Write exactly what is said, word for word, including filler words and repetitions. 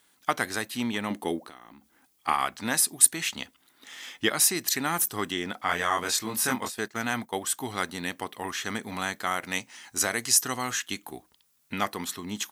A tak zatím jenom koukám. A dnes úspěšně. Je asi třináct hodin a já ve sluncem osvětleném kousku hladiny pod olšemi u mlékárny zaregistroval štiku. Na tom sluníčku